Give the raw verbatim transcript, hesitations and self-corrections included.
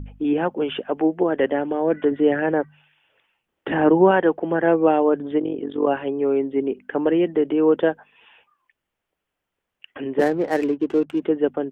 ya kunshi abubuwa da dama wadda zai hana taruwa da kuma rabawar jini zuwa hanyoyin jini, kamar yadda dai wata jami'ar likitoci ta Japan